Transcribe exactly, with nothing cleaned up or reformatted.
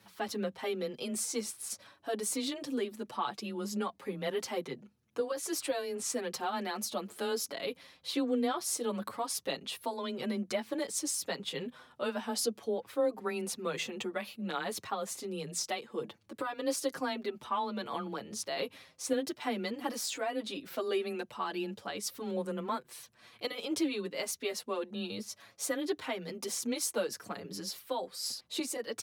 Fatima Payman insists her decision to leave the party was not premeditated. The West Australian senator announced on Thursday she will now sit on the crossbench following an indefinite suspension over her support for a Greens motion to recognise Palestinian statehood. The Prime Minister claimed in Parliament on Wednesday Senator Payman had a strategy for leaving the party in place for more than a month. In an interview with S B S World News, Senator Payman dismissed those claims as false. She said